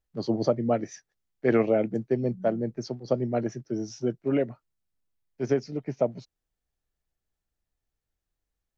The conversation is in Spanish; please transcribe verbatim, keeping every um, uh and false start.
no somos animales, pero realmente mentalmente somos animales, entonces ese es el problema. Entonces eso es lo que estamos